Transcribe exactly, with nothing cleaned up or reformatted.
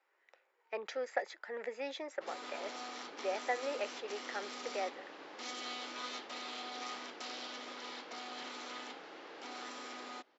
And through such conversations about death, their family actually comes together.